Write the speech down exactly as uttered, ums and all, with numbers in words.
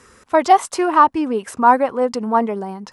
For just two happy weeks, Margaret lived in Wonderland.